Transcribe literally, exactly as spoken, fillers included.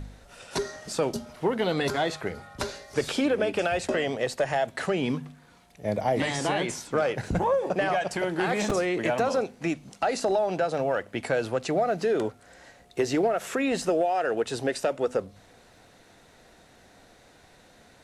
So we're going to make ice cream. The key to making ice cream is to have cream and ice. And ice, right. Now, you got two ingredients? Actually, it doesn't, the ice alone doesn't work, because what you want to do is you want to freeze the water, which is mixed up with a